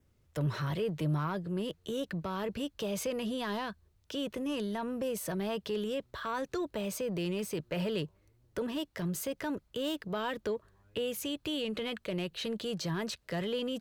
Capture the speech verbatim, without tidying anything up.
तुम्हारे दिमाग में एक बार भी कैसे नहीं आया कि इतने लंबे समय के लिए फालतू पैसे देने से पहले तुम्हें कम से कम एक बार तो ए सी टी इंटरनेट कनेक्शन की जांच कर लेनी